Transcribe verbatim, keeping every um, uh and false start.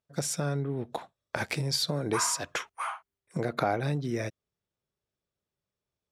Akasanduuko ak'ensonda essatu nga ka langi ya